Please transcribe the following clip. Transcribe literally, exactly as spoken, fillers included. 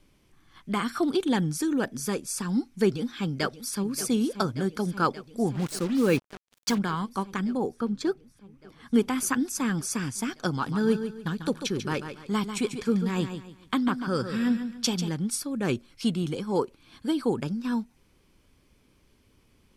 Đã không ít lần dư luận dậy sóng về những hành động xấu xí ở nơi công cộng của một số người, trong đó có cán bộ công chức. Người ta sẵn sàng xả rác ở mọi nơi, nói tục chửi bậy là chuyện thường ngày, ăn mặc hở hang, chen lấn xô đẩy khi đi lễ hội, gây gổ đánh nhau.